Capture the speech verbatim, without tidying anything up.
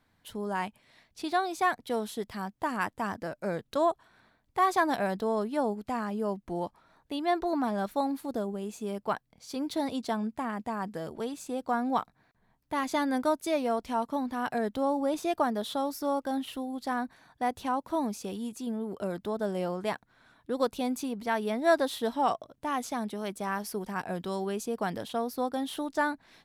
出来，其中一项就是它大大的耳朵。大象的耳朵又大又薄，里面布满了丰富的微血管，形成一张大大的微血管网。大象能够借由调控它耳朵微血管的收缩跟舒张，来调控血液进入耳朵的流量。如果天气比较炎热的时候，大象就会加速它耳朵微血管的收缩跟舒张，